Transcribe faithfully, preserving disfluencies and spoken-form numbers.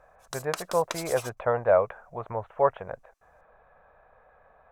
The difficulty, as it turned out, was most fortunate.